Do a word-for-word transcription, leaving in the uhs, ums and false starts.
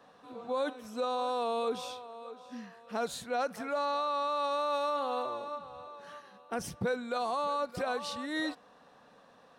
بگذاش حسرت را از پله ها تشییع